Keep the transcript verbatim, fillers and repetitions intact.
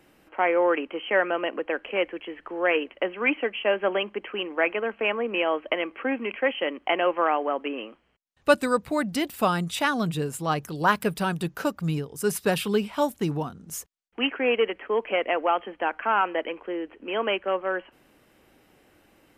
priority to share a moment with their kids, which is great, as research shows a link between regular family meals and improved nutrition and overall well-being. But the report did find challenges like lack of time to cook meals, especially healthy ones. We created a toolkit at Welch's dot com that includes meal makeovers,